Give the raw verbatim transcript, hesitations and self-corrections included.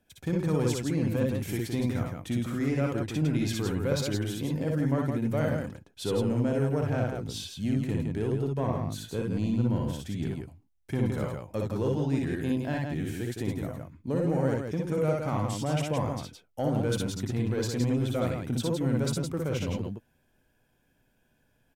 PIMCO has reinvented fixed income to create opportunities for investors in every market environment. So no matter what happens, you can build the bonds that mean the most to you. PIMCO, a global leader in active fixed income. Learn more at pimco.com slash bonds. All investments contain risk and may lose value. Consult your investment professional.